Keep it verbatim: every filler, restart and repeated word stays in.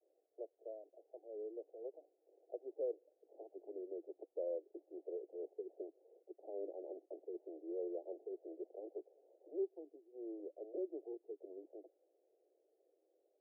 Look, um, I somehow look a little. As you said, traffic one of the major uh, issues that are, that are facing the town and, and, and facing the area and facing this council. From your point of view, a major vote taken recently